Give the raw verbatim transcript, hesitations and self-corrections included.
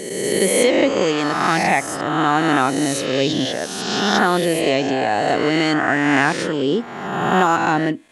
specifically in the context of non-monogamous relationships, challenges the idea that women are naturally not um,